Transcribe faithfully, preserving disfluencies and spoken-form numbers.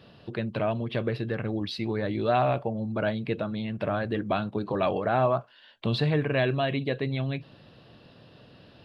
que entraba muchas veces de revulsivo y ayudaba, con un Brahim que también entraba desde el banco y colaboraba. Entonces el Real Madrid ya tenía un